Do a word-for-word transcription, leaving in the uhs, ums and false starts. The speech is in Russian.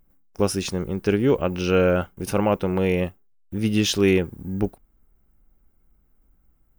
класичним інтерв'ю, адже від формату ми відійшли буквально